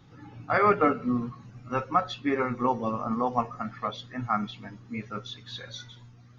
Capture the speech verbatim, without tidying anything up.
I would argue that much better global and local contrast enhancement methods exist.